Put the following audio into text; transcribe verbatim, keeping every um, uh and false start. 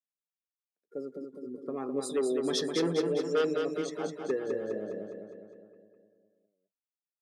كذا كذا كذا المجتمع المصري ومشاكلهم وازاي ان مفيش حد